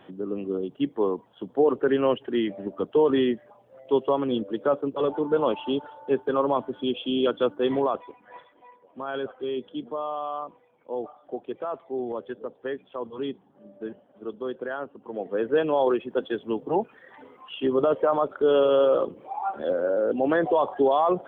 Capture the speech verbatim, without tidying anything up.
de lângă echipă, suporterii noștri, jucătorii, toți oamenii implicați sunt alături de noi și este normal să fie și această emulație. Mai ales că echipa au cochetat cu acest aspect și au dorit de vreo doi trei ani să promoveze, nu au reușit acest lucru și vă dați seama că în momentul actual